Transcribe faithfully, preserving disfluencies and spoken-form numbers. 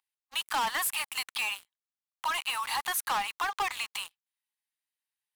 मी कालच घेतलीत केळी, पण एवढ्यातच काळी पण पडली ती.